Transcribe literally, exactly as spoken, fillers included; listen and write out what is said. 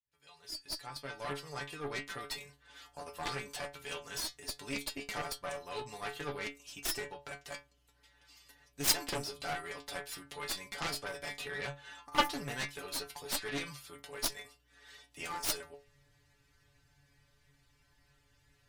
The illness is caused by a large molecular weight protein, while the vomiting type of illness is believed to be caused by a low molecular weight heat-stable peptide. The symptoms of diarrheal-type food poisoning caused by the bacteria often mimic those of Clostridium food poisoning. The onset of